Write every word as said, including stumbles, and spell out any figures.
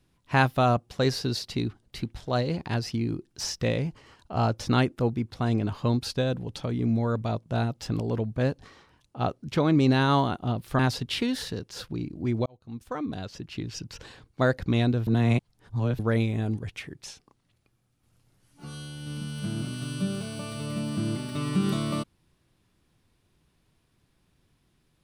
have uh, places to, to play as you stay. Uh, tonight they'll be playing in a homestead. We'll tell you more about that in a little bit. Uh, join me now uh, from Massachusetts. We we welcome from Massachusetts Mark Mandeville with Rayanne Richards.